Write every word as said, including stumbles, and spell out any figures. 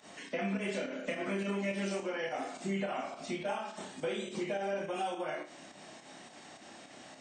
temperature, temperature को कैसे show करेगा, थीटा, थीटा भाई थीटा अगर बना हुआ है